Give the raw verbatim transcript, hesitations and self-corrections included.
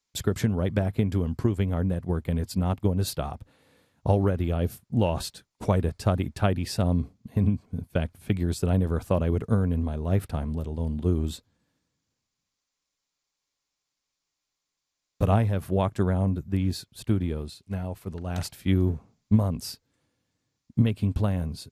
subscription right back into improving our network, and it's not going to stop. Already I've lost quite a tidy, tidy sum, in, in fact, figures that I never thought I would earn in my lifetime, let alone lose. But I have walked around these studios now for the last few months, making plans,